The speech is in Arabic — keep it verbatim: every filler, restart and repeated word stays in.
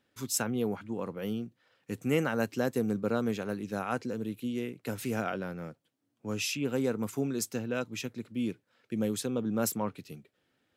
ألف وتسعمية وواحد وأربعين اثنين على ثلاثة من البرامج على الإذاعات الأمريكية كان فيها إعلانات، وهالشي غير مفهوم الاستهلاك بشكل كبير بما يسمى بالماس ماركتينج.